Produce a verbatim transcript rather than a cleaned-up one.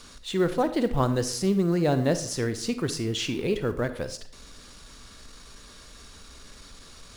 She reflected upon this seemingly unnecessary secrecy as she ate her breakfast.